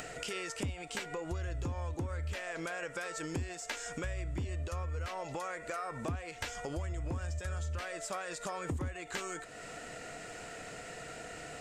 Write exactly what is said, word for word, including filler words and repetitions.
Kids can't even keep up with a dog or a cat. Matter of fact, you miss. Maybe a dog, but I don't bark, I bite. I warn you once, stand on stripes. Twice, call me Freddy Cook.